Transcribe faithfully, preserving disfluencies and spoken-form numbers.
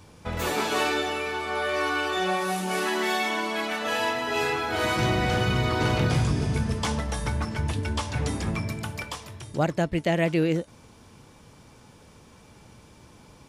Warta Berita Radio